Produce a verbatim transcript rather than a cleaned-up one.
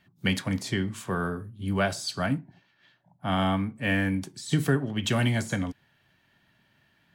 May twenty-second for U S, right? Um, and Sufert will be joining us in a